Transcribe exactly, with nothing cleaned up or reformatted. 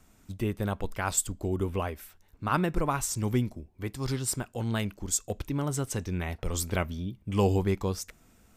Vítejte na podcastu Code of Life. Máme pro vás novinku. Vytvořili jsme online kurz optimalizace dne pro zdraví, dlouhověkost